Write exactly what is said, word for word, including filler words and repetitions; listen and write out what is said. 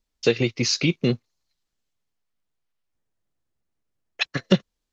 Tatsächlich die Skeeten.